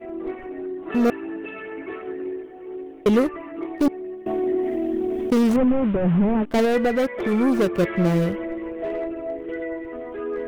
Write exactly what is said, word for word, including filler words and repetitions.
এইজনৰ দেহৰ আকাৰৰ বাবে কোনো জেকেট নাই।